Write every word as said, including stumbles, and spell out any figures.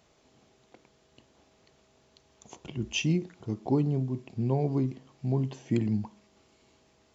включи какой нибудь новый мультфильм